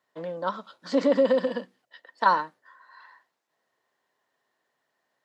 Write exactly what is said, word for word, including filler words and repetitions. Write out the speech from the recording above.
หนึ่งเนาะ ค่ะ